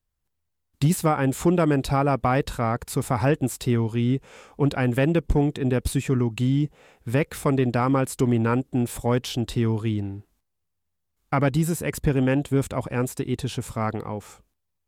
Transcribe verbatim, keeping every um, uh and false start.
Dies war ein fundamentaler Beitrag zur Verhaltenstheorie und ein Wendepunkt in der Psychologie, weg von den damals dominanten Freudschen Theorien. Aber dieses Experiment wirft auch ernste ethische Fragen auf.